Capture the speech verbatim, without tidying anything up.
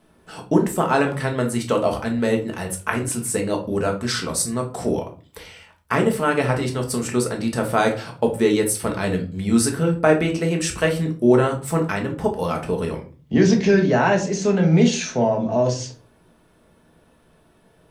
Und vor allem kann man sich dort auch anmelden als Einzelsänger oder geschlossener Chor. Eine Frage hatte ich noch zum Schluss an Dieter Falk, ob wir jetzt von einem Musical bei Bethlehem sprechen oder von einem Poporatorium. Musical, ja, es ist so eine Mischform aus